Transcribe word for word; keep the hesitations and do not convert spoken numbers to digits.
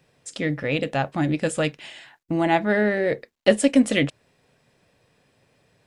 You're great at that point because like whenever it's like considered